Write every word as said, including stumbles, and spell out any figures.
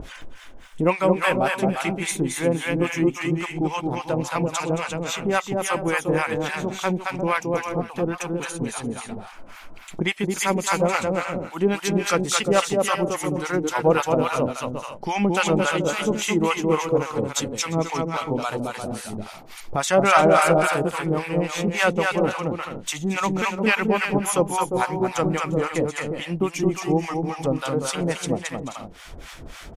이런 가운데 마틴 그리피스 유엔 인도주의 긴급 구호 담당 사무처장은 시리아 국서부에 대한 신속한 구조와 협조를 촉구했습니다. 그리피스 사무처장은 우리는 지금까지 시리아 국서부 주민들을 저버려서 구호물자 전달이 신속히 이루어지도록 하는 집중하고 있다고 말했습니다. 바샤르 알-아사드 대통령의 시리아 정부는 지진으로 큰 피해를 본 국서부 반군 점령 지역에 인도주의 구호물 전달을 승인했지만